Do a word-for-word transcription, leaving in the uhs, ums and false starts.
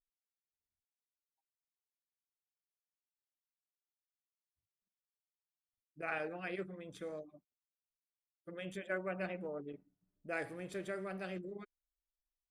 Dai, allora io comincio, comincio già a guardare i voli. Dai, comincio già a guardare i voli.